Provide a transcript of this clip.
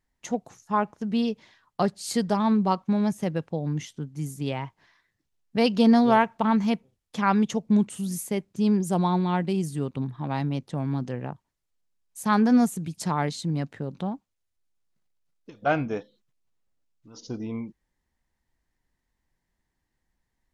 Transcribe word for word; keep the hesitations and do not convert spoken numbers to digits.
çok farklı bir açıdan bakmama sebep olmuştu diziye. Ve genel Ya, olarak ben hep kendimi çok mutsuz hissettiğim zamanlarda izliyordum How I Met Your Mother'ı. Sende nasıl bir çağrışım yapıyordu? ben de nasıl diyeyim